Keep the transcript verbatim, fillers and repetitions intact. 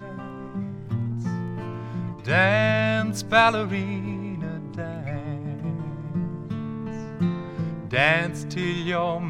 Dance, ballerina, dance. Dance till your